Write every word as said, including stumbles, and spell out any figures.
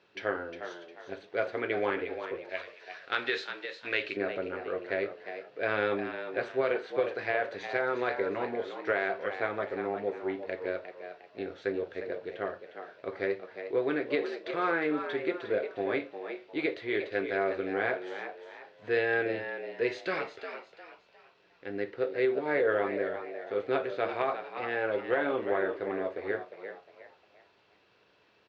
turns. That's, that's how many windings it's supposed to have. I'm just making up a number, okay? Um, that's what it's supposed to have to sound like a normal Strat or sound like a normal three pickup, you know, single pickup guitar, okay? Well, when it gets time to get to that point, you get to your ten thousand reps, then they stop and they put a wire on there. So it's not just a hot and a ground wire coming off of here.